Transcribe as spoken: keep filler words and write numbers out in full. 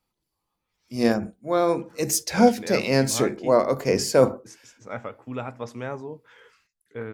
Ja, well, it's Weil ich tough ihn to eher so answer. mag Well, okay, so. es es ist einfach cooler, hat was mehr so. Äh